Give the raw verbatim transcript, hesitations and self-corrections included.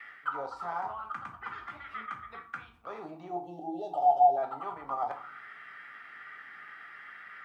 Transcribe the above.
Diyos, ha? Ngayon, hindi ko biro yan. Baka akala ninyo may mga